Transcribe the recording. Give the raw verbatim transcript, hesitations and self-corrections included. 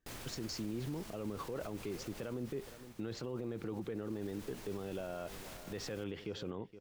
pues en sí mismo, a lo mejor, aunque sinceramente no es algo que me preocupe enormemente, el tema de, la, de ser religioso o no.